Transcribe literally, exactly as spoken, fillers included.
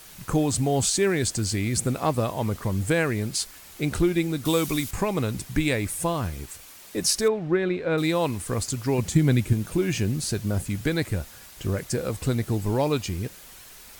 cause more serious disease than other Omicron variants, including the globally prominent B A five. It's still really early on for us to draw too many conclusions, said Matthew Binnicker, Director of Clinical Virology.